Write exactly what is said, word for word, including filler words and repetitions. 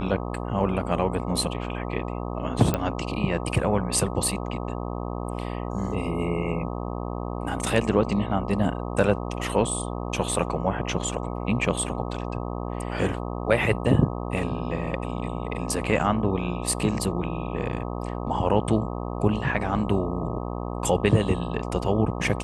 لك هقول لك على وجهة نظري في الحكاية دي. طبعا عشان هديك ايه هديك الاول مثال بسيط جدا. مم. إيه هنتخيل دلوقتي ان احنا عندنا ثلاث اشخاص، شخص رقم واحد، شخص رقم اتنين، شخص رقم تلاتة. حلو. واحد ده ال- ال- ال- الذكاء عنده والسكيلز ومهاراته، كل حاجة عنده قابلة للتطور بشكل